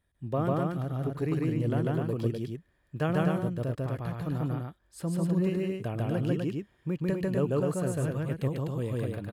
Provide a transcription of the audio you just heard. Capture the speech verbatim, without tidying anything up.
ᱵᱟᱸᱫ ᱟᱨ ᱯᱩᱠᱷᱨᱤ ᱧᱮᱞᱟᱱ ᱠᱚ ᱞᱟᱹᱜᱤᱫ ᱫᱟᱬᱟᱱ ᱫᱟᱯᱛᱟᱨ ᱯᱟᱦᱴᱟ ᱠᱷᱚᱱᱟᱜ ᱥᱚᱢᱩᱫᱨᱚ ᱨᱮ ᱫᱟᱬᱟᱱ ᱞᱟᱹᱜᱤᱫ ᱢᱤᱫᱴᱟᱝ ᱞᱟᱹᱣᱠᱟᱹ ᱥᱟᱸᱜᱷᱟᱨ ᱮᱛᱚᱦᱚᱵ ᱦᱩᱭ ᱟᱠᱟᱱᱟ ᱾